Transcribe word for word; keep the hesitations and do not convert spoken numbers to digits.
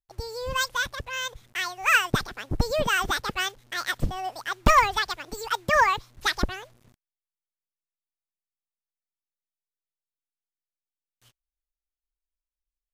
Do you like Zac Efron? I love Zac Efron. Do you love Zac Efron? I absolutely adore Zac Efron. Do you adore Zac Efron?